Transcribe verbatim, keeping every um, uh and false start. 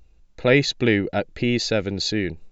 Place Blue at P seven soon.